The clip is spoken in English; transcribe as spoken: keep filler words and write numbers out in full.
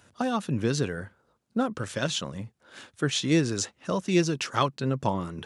I often visit her, not professionally, for she is as healthy as a trout in a pond.